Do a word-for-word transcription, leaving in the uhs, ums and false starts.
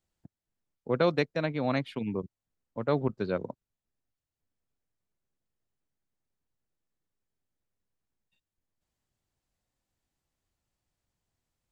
ওটাও দেখতে নাকি অনেক সুন্দর। ওটাও ঘুরতে যাব।